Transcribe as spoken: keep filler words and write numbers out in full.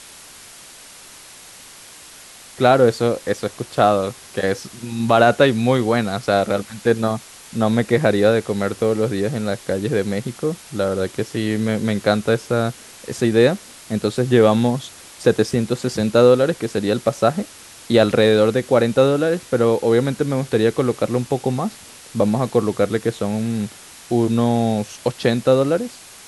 Claro, eso, eso he escuchado, que es barata y muy buena. O sea, realmente no, no me quejaría de comer todos los días en las calles de México. La verdad que sí me, me encanta esa, esa idea. Entonces llevamos setecientos sesenta dólares, que sería el pasaje, y alrededor de cuarenta dólares, pero obviamente me gustaría colocarle un poco más. Vamos a colocarle que son unos ochenta dólares.